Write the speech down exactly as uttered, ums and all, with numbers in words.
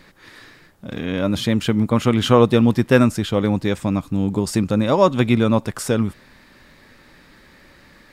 אנשים שבמקום לשאול אותי על מולטי טננסי, שואלים אותי איפה אנחנו גורסים את הניירות, וגיליונות אקסל.